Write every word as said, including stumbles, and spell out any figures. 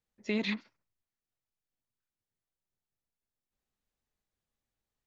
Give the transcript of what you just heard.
كتير.